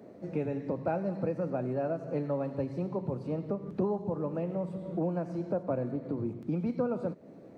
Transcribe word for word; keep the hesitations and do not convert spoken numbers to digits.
Que del total de empresas validadas, el noventa y cinco por ciento tuvo por lo menos una cita para el B dos B. Invito a los